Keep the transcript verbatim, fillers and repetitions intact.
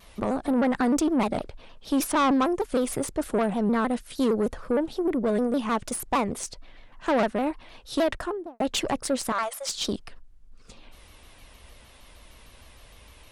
and when Undie met it, he saw among the faces before him not a few with whom he would willingly have dispensed. However, he had come there to exercise his cheek.